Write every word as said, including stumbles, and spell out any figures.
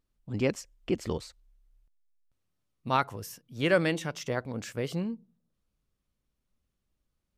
Und jetzt geht's los. Markus, jeder Mensch hat Stärken und Schwächen.